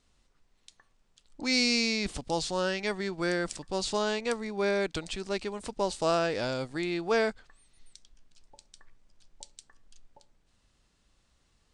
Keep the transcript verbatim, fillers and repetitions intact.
Whee! Football's flying everywhere, football's flying everywhere. Don't you like it when footballs fly everywhere?